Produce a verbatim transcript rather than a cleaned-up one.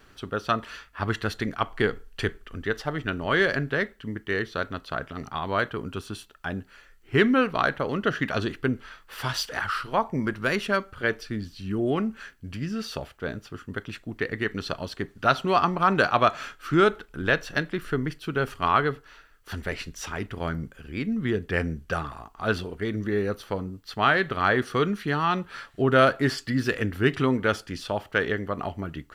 zu bessern, habe ich das Ding abgetippt. Und jetzt habe ich eine neue entdeckt, mit der ich seit einer Zeit lang arbeite. Und das ist ein himmelweiter Unterschied. Also ich bin fast erschrocken, mit welcher Präzision diese Software inzwischen wirklich gute Ergebnisse ausgibt. Das nur am Rande, aber führt letztendlich für mich zu der Frage, von welchen Zeiträumen reden wir denn da? Also reden wir jetzt von zwei, drei, fünf Jahren oder ist diese Entwicklung, dass die Software irgendwann auch mal die